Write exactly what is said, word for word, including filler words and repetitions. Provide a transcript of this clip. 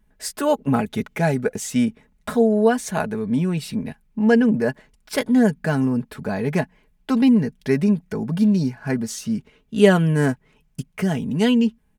Stock market ꯀꯥꯏꯕ ꯑꯁꯤ ꯊꯧ-ꯋꯥ ꯁꯥꯗꯕ ꯃꯤꯑꯣꯏꯁꯤꯡꯅ ꯃꯅꯨꯡꯗ ꯆꯠꯅ-ꯀꯥꯡꯂꯣꯟ ꯊꯨꯒꯥꯏꯔꯒ ꯇꯨꯃꯤꯟꯅ ꯇ꯭ꯔꯦꯗꯤꯡ ꯇꯧꯕꯒꯤꯅꯤ ꯍꯥꯏꯕꯁꯤ ꯌꯥꯝꯅ ꯏꯀꯥꯏꯅꯤꯡꯉꯥꯏꯅꯤ ꯫